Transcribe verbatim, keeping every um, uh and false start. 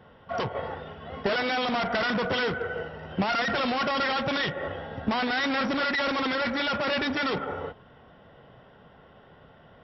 తెలంగాణలో మా కరెంటు వస్తలేదు, మా రైతుల మోటార్లు కాలుతున్నాయి. మా నాయన నరసింహారెడ్డి గారు మన మెదక్ జిల్లా పర్యటించారు.